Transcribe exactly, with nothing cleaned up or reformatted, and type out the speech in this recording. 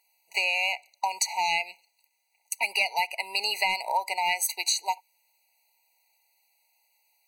there on time and get like a minivan organised, which like